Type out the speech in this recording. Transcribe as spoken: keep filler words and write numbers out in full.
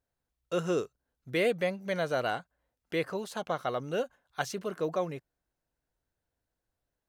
ओहो, बे बेंक मेनेजारआ बेखौ साफा खालामनो आसिफोरखौ गावनि